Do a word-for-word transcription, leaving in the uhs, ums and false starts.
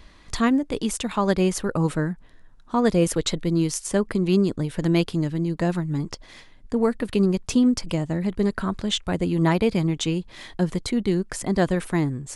Time that the Easter holidays were over, holidays which had been used so conveniently for the making of a new government, the work of getting a team together had been accomplished by the united energy of the two dukes and other friends.